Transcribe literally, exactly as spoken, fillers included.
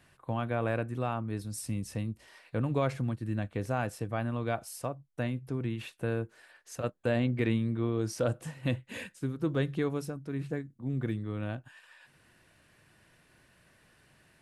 com a galera de lá mesmo, assim, sem... Eu não gosto muito de ir naqueles, ah, você vai num lugar, só tem turista, só tem gringo, só tem... Tudo bem que eu vou ser um turista, um gringo, né?